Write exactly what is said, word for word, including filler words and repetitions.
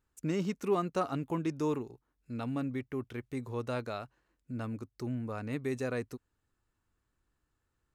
ಸ್ನೇಹಿತ್ರು ಅಂತ ಅನ್ಕೊಂಡಿದ್ದೋರು ನಮ್ಮನ್ ಬಿಟ್ಟು ಟ್ರಿಪ್ಪಿಗ್ ಹೋದಾಗ ನಮ್ಗ್ ತುಂಬಾನೇ ಬೇಜಾರಾಯ್ತು.